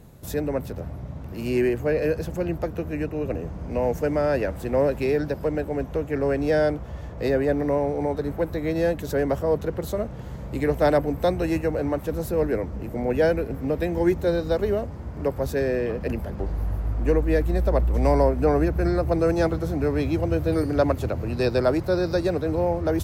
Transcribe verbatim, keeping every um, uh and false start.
Siendo marcha atrás. Y fue, ese fue el impacto que yo tuve con ellos. No fue más allá, sino que él después me comentó que lo venían, eh, habían unos, unos delincuentes que venían, que se habían bajado tres personas y que lo estaban apuntando y ellos en marcha atrás se volvieron. Y como ya no tengo vista desde arriba, los pasé el impacto. Yo los vi aquí en esta parte, no lo, yo no lo vi cuando venían retrasando, yo los vi aquí cuando estén en la marcha atrás. Desde la vista desde allá no tengo la vista.